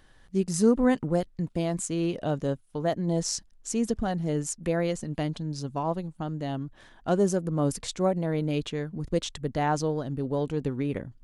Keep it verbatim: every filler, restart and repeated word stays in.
The exuberant wit and fancy of the philatelist seized upon his various inventions, evolving from them others of the most extraordinary nature with which to bedazzle and bewilder the reader.